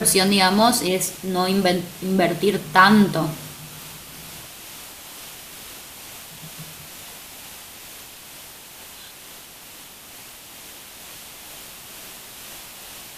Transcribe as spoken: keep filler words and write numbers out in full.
opción, digamos, es no invertir tanto.